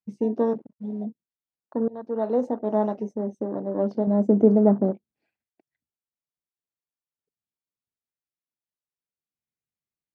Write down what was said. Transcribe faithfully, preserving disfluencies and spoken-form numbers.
Siento con con la naturaleza peruana, quise decir, bueno, igual suena, se entiende mejor.